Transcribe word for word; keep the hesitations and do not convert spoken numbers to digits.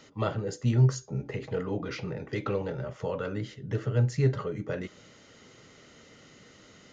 machen es die jüngsten technologischen Entwicklungen erforderlich, differenziertere Überlegungen